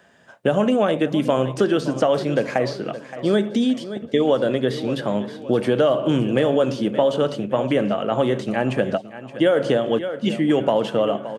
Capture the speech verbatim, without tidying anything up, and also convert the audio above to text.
然后另外一个地方，这就是糟心的开始了。因为第一天给我的那个行程，我觉得嗯没有问题，包车挺方便的，然后也挺安全的。第二天我继续又包车了，